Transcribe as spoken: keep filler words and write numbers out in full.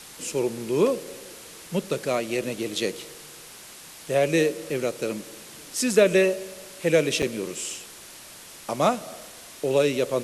sorumluluğu mutlaka yerine gelecek. Değerli evlatlarım, sizlerle helalleşemiyoruz. Ama olayı yapan